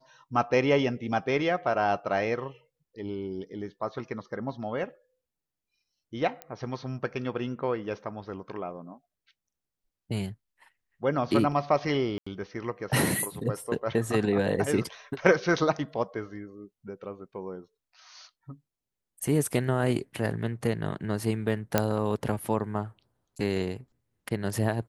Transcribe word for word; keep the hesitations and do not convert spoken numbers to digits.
materia y antimateria para atraer el, el espacio al que nos queremos mover. Y ya, hacemos un pequeño brinco y ya estamos del otro lado, ¿no? Sí. Bueno, suena y... más fácil decirlo que hacerlo, por supuesto. Eso, pero... eso lo iba a decir. Pero esa es la hipótesis detrás de todo esto. Sí, es que no hay, realmente no, no se ha inventado otra forma que, que no sea